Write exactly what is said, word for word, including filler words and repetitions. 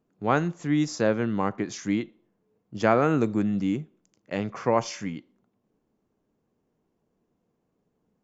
one three seven Market Street, Jalan Legundi and Cross Street